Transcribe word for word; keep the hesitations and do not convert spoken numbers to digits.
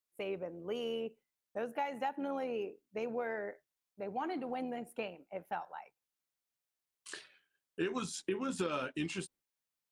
Saban Lee, those guys definitely, they were, they wanted to win this game, it felt like. It was, it was uh, interesting